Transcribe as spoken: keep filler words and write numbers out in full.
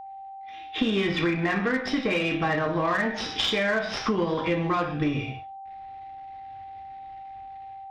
He is remembered today by the Lawrence Sheriff School in Rugby.